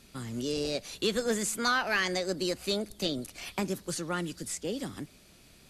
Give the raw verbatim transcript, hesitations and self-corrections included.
Yeah, if it was a smart rhyme, that would be a think tank. And if it was a rhyme you could skate on,